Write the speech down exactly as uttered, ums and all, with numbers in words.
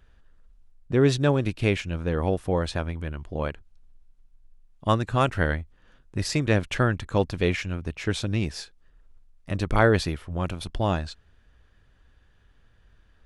There is no indication of their whole force having been employed. On the contrary, they seem to have turned to cultivation of the Chersonese, and to piracy for want of supplies.